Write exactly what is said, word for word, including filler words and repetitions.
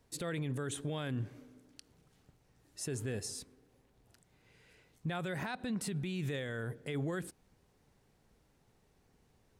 starting in verse one, says this. Now there happened to be there a worth